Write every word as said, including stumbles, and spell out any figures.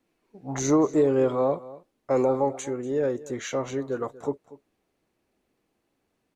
Joe Herrera, un aventurier, a été chargé de leur procurer une arme.